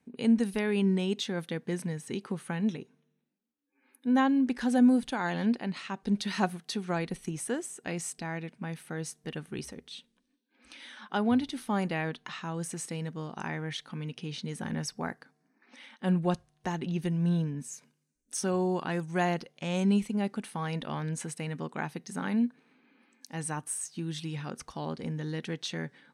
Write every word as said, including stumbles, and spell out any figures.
in the very nature of their business, eco-friendly. And then, because I moved to Ireland and happened to have to write a thesis, I started my first bit of research. I wanted to find out how sustainable Irish communication designers work and what that even means. So I read anything I could find on sustainable graphic design, as that's usually how it's called in the literature,